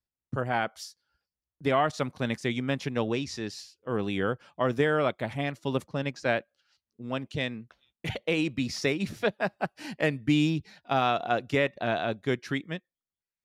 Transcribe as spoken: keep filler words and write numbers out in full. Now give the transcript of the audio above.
perhaps there are some clinics there. You mentioned Oasis earlier. Are there like a handful of clinics that one can A, be safe and B, uh, uh, get a, a good treatment?